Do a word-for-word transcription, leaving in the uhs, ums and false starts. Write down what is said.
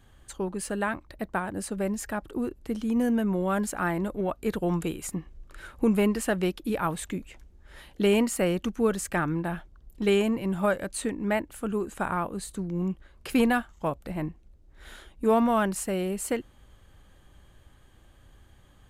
Trukket så langt, at barnet så vanskabt ud, det lignede med morens egne ord et rumvæsen. Hun vendte sig væk i afsky. Lægen sagde, du burde skamme dig. Lægen, en høj og tynd mand, forlod forarvet stuen. Kvinder, råbte han. Jordmoderen sagde selv,